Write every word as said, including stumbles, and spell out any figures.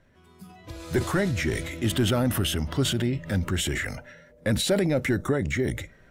The Kreg jig is designed for simplicity and precision, and setting up your Kreg jig